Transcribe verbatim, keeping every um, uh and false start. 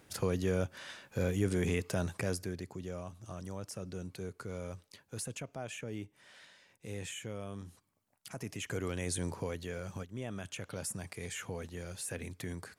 hogy jövő héten kezdődik ugye a, a nyolcaddöntők összecsapásai, és hát itt is körülnézünk, hogy, hogy milyen meccsek lesznek, és hogy szerintünk